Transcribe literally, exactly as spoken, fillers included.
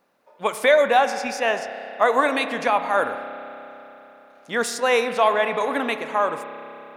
What Pharaoh does is he says, all right, we're going to make your job harder. You're slaves already, but we're going to make it harder.